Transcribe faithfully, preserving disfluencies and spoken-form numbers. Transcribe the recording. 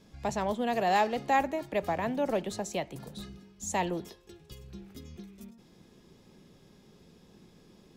Pasamos una agradable tarde preparando rollos asiáticos. ¡Salud!